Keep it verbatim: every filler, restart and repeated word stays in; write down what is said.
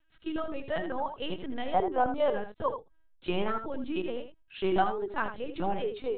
કિલોમીટરનો એક નયનરમ્ય રસ્તો ચેણાપુંજીને શિલોંગ સાથે જોડે છે.